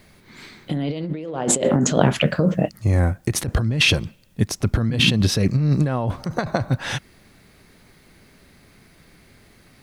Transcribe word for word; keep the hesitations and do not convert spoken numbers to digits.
And I didn't realize it until after COVID. Yeah. It's the permission. It's the permission to say, mm, no.